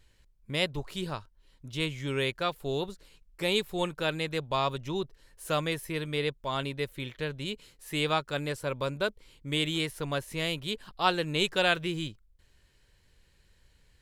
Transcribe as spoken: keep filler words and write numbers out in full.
में दुखी हा जे यूरेका फोर्ब्स केईं फोन करने दे बावजूद समें सिर मेरे पानी दे फिल्टर दी सेवा कन्नै सरबंधत मेरियें समस्याएं गी हल नेईं करा 'रदी ही।